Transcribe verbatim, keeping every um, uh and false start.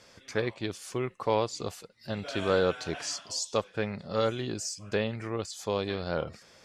Take your full course of antibiotics. Stopping early is dangerous for your health.